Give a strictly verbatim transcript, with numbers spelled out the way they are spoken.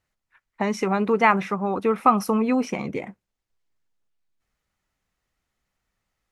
很喜欢度假的时候就是放松悠闲一点。